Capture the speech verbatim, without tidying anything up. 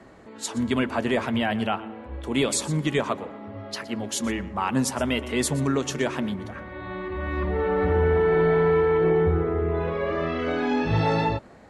섬김을 받으려 함이 아니라 도리어 섬기려 하고 자기 목숨을 많은 사람의 대속물로 주려 함이니라.